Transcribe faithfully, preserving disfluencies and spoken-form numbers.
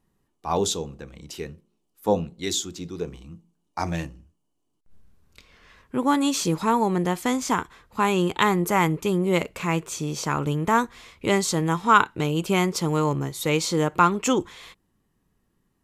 保守我们的每一天。奉耶稣基督的名，阿们。如果你喜欢我们的分享，欢迎按赞、订阅、开启小铃铛。愿神的话每一天成为我们随时的帮助。